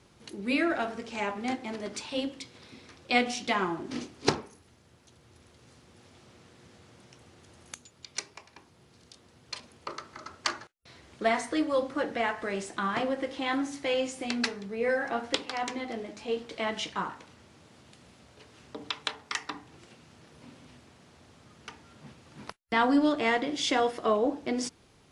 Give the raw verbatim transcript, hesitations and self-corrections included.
rear of the cabinet and the taped edge down. Lastly, we'll put back brace I with the cams facing the rear of the cabinet and the taped edge up. Now we will add shelf O and